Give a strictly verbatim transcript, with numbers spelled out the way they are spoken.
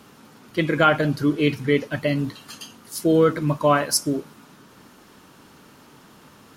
Kindergarten through eighth grade attend Fort McCoy School.